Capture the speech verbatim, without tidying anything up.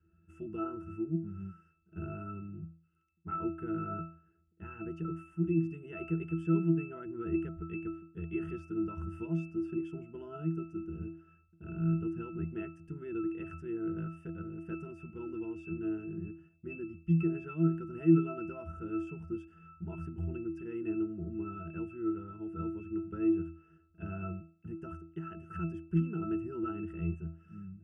voldaan gevoel. Mm-hmm. Um, maar ook, uh, ja, weet je, ook voedingsdingen. Ja, ik heb, ik heb zoveel dingen waar ik me... Ik heb, ik heb uh, eergisteren een dag gevast. Dat vind ik soms belangrijk. Dat, het, uh, uh, dat helpt me. Ik merkte toen weer dat ik echt weer uh, vet, uh, vet aan het verbranden was. En uh, minder die pieken en zo. En ik had een hele lange dag. Uh, 's ochtends om acht uur begon ik met trainen. En om, om uh, elf uur, uh, half elf was ik nog bezig. Um, en ik dacht, ja, dit gaat dus prima met heel weinig eten. Mm.